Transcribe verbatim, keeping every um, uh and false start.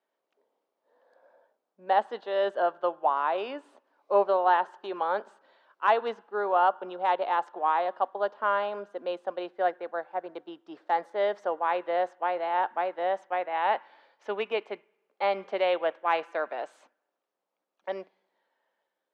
messages of the whys over the last few months. I always grew up when you had to ask why a couple of times. It made somebody feel like they were having to be defensive. So why this, why that, why this, why that? So we get to end today with why service. And